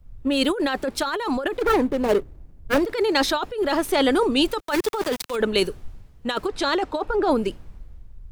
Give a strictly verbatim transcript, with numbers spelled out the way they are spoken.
మీరు నాతో చాలా మొరటుగా ఉంటున్నారు, అందుకని నా షాపింగ్ రహస్యాలను మీతో పంచుకోదలుచుకోవడం లేదు. నాకు చాలా కోపంగా ఉంది.